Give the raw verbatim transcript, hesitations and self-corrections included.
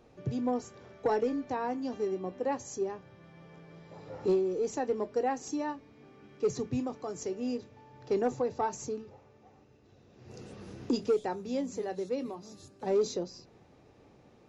Dimos cuarenta años de democracia, eh, esa democracia que supimos conseguir, que no fue fácil y que también se la debemos a ellos.